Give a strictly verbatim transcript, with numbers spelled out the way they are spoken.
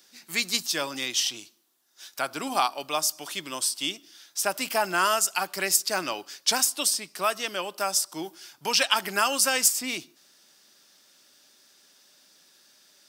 viditeľnejší. Tá druhá oblasť pochybnosti sa týka nás a kresťanov. Často si kladieme otázku, Bože, ak naozaj si,